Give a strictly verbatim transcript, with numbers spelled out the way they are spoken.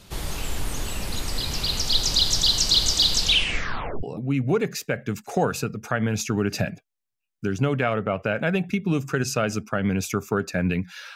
We would expect, of course, that the Prime Minister would attend. There's no doubt about that. And I think people who've criticized the Prime Minister for attending